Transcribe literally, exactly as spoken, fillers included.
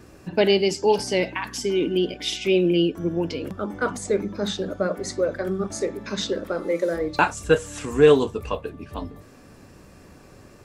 but it is also absolutely extremely rewarding. I'm absolutely passionate about this work and I'm absolutely passionate about legal aid. That's the thrill of the publicly funded.